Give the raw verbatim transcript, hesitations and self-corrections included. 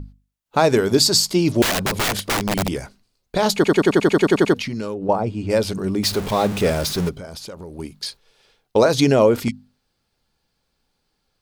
Hi there, this is Steve Webb of Wellspring Media. Pastor, don't you know why he hasn't released a podcast in the past several weeks? Well, as you know, if you